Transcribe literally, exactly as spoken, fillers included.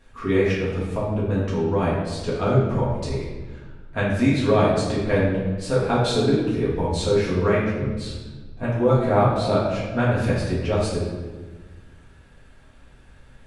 creation of the fundamental rights to own property, and these rights depend so absolutely upon social arrangements and work out such manifested justice